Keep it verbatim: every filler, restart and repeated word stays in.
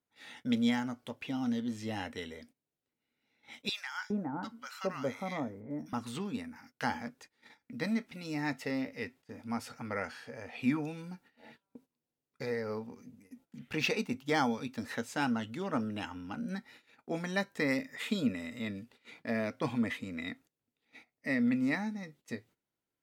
منيان الطبيانة بزيادة إنا طب خراي مغزوين قاعد دن بنياته ات ماسخ أمرخ هيوم بريشايت تجاو ايتن خسامة جورا من عمان وملت خينة إن طهم خينة منيانة